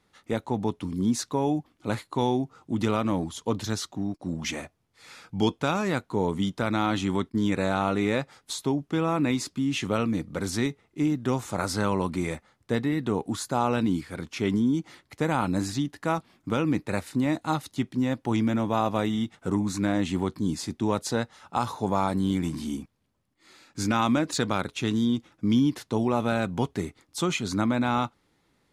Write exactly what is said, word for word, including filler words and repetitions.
jako botu nízkou, lehkou, udělanou z odřezků kůže. Bota jako vítaná životní reálie vstoupila nejspíš velmi brzy i do frazeologie, tedy do ustálených rčení, která nezřídka velmi trefně a vtipně pojmenovávají různé životní situace a chování lidí. Známe třeba rčení mít toulavé boty, což znamená